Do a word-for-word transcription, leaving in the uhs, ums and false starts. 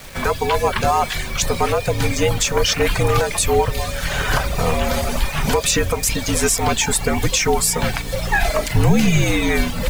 Когда была вода, чтобы она там нигде ничего шлейкой не натерла. Вообще там следить за самочувствием, вычесывать. Ну и